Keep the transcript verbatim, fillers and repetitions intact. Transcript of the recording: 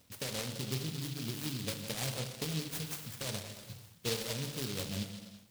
sådan, så det er ikke ligegyldigt, hvad det er, der er ikke teksten for dig. Det er andet, at man